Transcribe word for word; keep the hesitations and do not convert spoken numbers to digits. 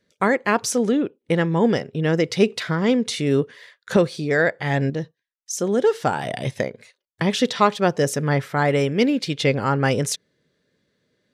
aren't absolute in a moment. You know, they take time to cohere and solidify, I think. I actually talked about this in my Friday mini teaching on my Instagram.